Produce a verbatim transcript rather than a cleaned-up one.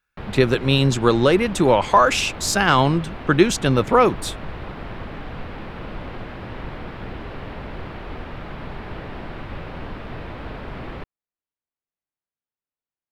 that means related to a harsh sound produced in the throat.